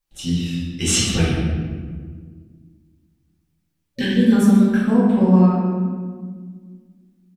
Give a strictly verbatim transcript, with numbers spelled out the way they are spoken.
actifs et citoyens. De vie dans un micro pour